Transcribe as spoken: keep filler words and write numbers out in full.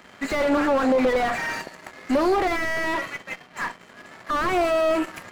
बेचारे नूं फोन नहीं मिलिया। नूर हाय